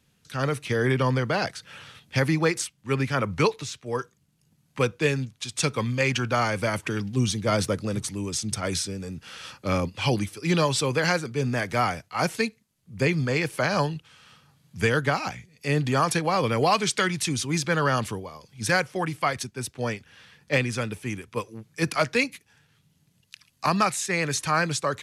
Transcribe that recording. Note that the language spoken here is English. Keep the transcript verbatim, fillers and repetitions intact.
kind of carried it on their backs. Heavyweights really kind of built the sport, but then just took a major dive after losing guys like Lennox Lewis and Tyson and uh, Holyfield. You know, so there hasn't been that guy. I think they may have found their guy in Deontay Wilder. Now, Wilder's thirty-two, so he's been around for a while. He's had forty fights at this point, and he's undefeated. But it, I think, I'm not saying it's time to start